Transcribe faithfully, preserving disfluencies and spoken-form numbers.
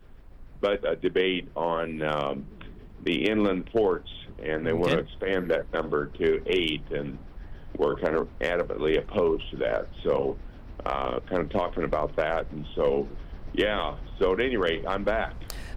but a debate on um, the inland ports, and they okay. want to expand that number to eight, and we're kind of adamantly opposed to that. So uh, kind of talking about that, and so, yeah, so at any rate, I'm back.